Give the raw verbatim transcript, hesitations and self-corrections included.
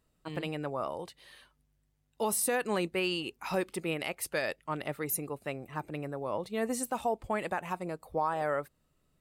happening mm. in the world, or certainly be hope to be an expert on every single thing happening in the world. You know, this is the whole point about having a choir of